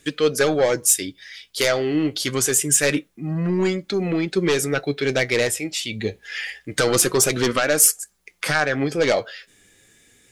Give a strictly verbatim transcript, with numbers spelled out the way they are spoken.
de todos é o Odyssey, que é um que você se insere muito, muito mesmo na cultura da Grécia Antiga. Então você consegue ver várias... Cara, é muito legal.